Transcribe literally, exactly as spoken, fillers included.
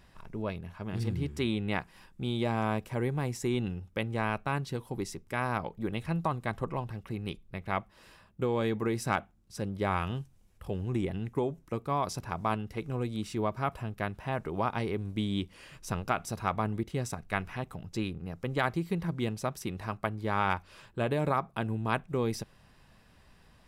ด้วยนะครับอย่างเช่นที่จีนเนี่ยมียาแคริไมซินเป็นยาต้านเชื้อโควิด สิบเก้า อยู่ในขั้นตอนการทดลองทางคลินิกนะครับโดยบริษัทเซินหยางถงเหลียนกรุ๊ปแล้วก็สถาบันเทคโนโลยีชีวภาพทางการแพทย์หรือว่า ไอ เอ็ม บี สังกัดสถาบันวิทยาศาสตร์การแพทย์ของจีนเนี่ยเป็นยาที่ขึ้นทะเบียนทรัพย์สินทางปัญญาและได้รับอนุมัติโดย